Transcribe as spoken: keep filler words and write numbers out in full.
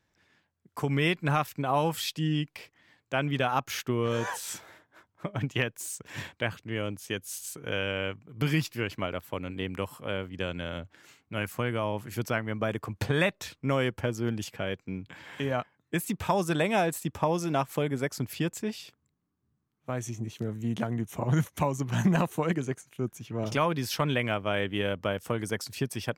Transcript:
kometenhaften Aufstieg, dann wieder Absturz. Und jetzt dachten wir uns, jetzt äh, berichten wir euch mal davon und nehmen doch äh, wieder eine neue Folge auf. Ich würde sagen, wir haben beide komplett neue Persönlichkeiten. Ja. Ist die Pause länger als die Pause nach Folge sechsundvierzig? Weiß ich nicht mehr, wie lang die Pause nach Folge sechsundvierzig war. Ich glaube, die ist schon länger, weil wir bei Folge sechsundvierzig hatten